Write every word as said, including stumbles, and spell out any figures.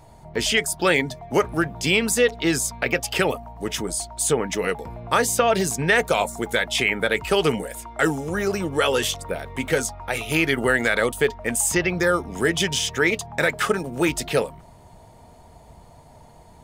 As she explained, what redeems it is I get to kill him, which was so enjoyable. I sawed his neck off with that chain that I killed him with. I really relished that because I hated wearing that outfit and sitting there rigid straight, and I couldn't wait to kill him.